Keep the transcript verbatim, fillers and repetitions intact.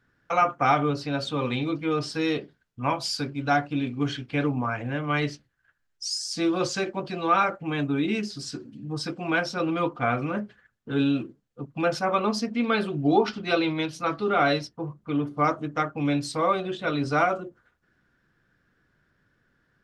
palatável assim na sua língua que você, nossa, que dá aquele gosto que quero mais, né? Mas se você continuar comendo isso, se- você começa, no meu caso, né? Eu, eu começava a não sentir mais o gosto de alimentos naturais, por, pelo fato de estar comendo só industrializado.